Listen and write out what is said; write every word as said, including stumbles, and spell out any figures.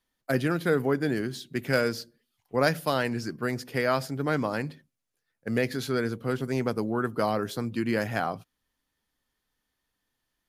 I generally try to avoid the news because what I find is it brings chaos into my mind and makes it so that as opposed to thinking about the word of God or some duty I have,